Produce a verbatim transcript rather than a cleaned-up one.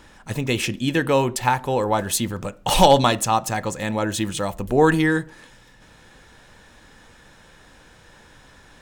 I think they should either go tackle or wide receiver, but all my top tackles and wide receivers are off the board here.